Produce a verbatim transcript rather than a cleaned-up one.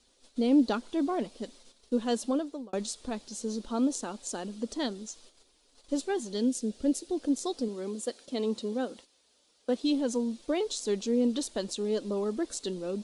named Doctor Barnicot, who has one of the largest practices upon the south side of the Thames. His residence and principal consulting room is at Kennington Road, but he has a branch surgery and dispensary at Lower Brixton Road,